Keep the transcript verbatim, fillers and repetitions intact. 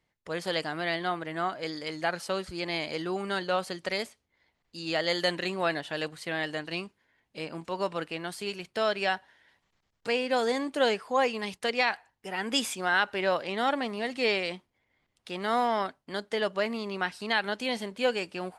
Por eso le cambiaron el nombre, ¿no? El, el Dark Souls viene el uno, el dos, el tres. Y al Elden Ring, bueno, ya le pusieron Elden Ring. Eh, un poco porque no sigue la historia. Pero dentro del juego hay una historia grandísima, ¿ah? Pero enorme, nivel que, que no, no te lo puedes ni, ni imaginar. No tiene sentido que, que un,